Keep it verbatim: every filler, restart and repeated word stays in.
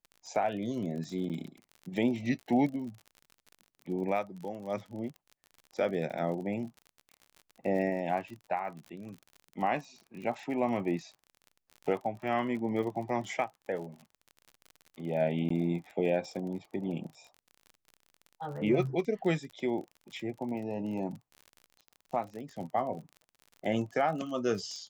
salinhas e vende de tudo, do lado bom, do lado ruim, sabe? É algo bem é, agitado. Tem... Mas já fui lá uma vez. Fui acompanhar um amigo meu pra comprar um chapéu. E aí foi essa a minha experiência. Ah, e o- outra coisa que eu te recomendaria fazer em São Paulo é entrar numa das